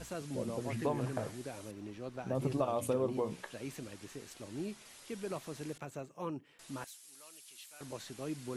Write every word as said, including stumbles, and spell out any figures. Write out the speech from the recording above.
پس از ملاقات میان محمود احمدی نژاد و علی لاریجانی رئیس مجلس اسلامی که بلافاصله پس از آن مسئولان کشور با صدای